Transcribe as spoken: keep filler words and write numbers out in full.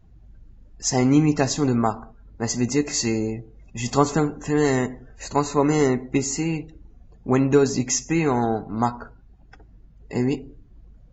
c'est une imitation de Mac. Ben, ça veut dire que c'est, j'ai transformé, un, j'ai transformé un P C Windows X P en Mac. Eh oui.